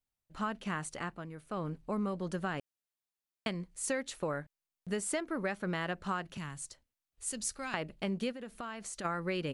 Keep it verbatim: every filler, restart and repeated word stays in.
podcast app on your phone or mobile device. Then, search for the Semper Reformata podcast. Subscribe and give it a five-star rating.